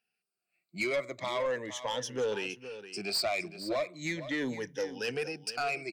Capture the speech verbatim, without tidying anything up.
You have the power and responsibility to decide what you do with the limited time that